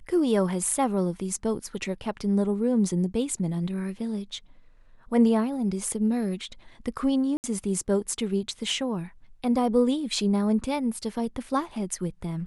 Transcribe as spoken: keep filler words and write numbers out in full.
Kuio has several of these boats which are kept in little rooms in the basement under our village. When the island is submerged, the queen uses these boats to reach the shore, and I believe she now intends to fight the Flatheads with them.